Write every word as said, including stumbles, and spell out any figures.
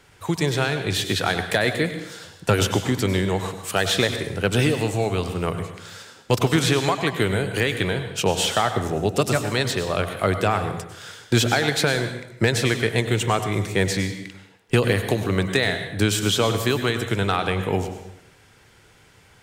Goed in zijn is, is eigenlijk kijken. Daar is de computer nu nog vrij slecht in. Daar hebben ze heel veel voorbeelden voor nodig. Wat computers heel makkelijk kunnen, rekenen, zoals schaken bijvoorbeeld, dat is ja. voor mensen heel erg uitdagend. Dus eigenlijk zijn menselijke en kunstmatige intelligentie heel erg complementair. Dus we zouden veel beter kunnen nadenken over